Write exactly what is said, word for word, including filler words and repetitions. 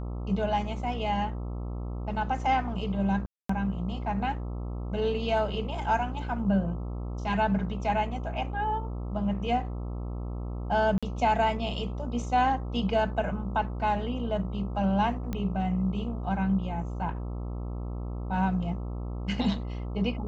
idolanya saya. Kenapa saya mengidolakan orang ini? Karena beliau ini orangnya humble. Cara berbicaranya tuh enak banget dia. E, bicaranya itu bisa tiga per empat kali lebih pelan dibanding orang biasa. Paham ya? Jadi